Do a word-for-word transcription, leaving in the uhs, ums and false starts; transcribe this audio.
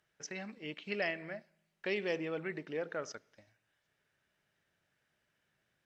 ऐसे ही हम एक ही लाइन में कई वेरिएबल भी डिक्लेयर कर सकते हैं।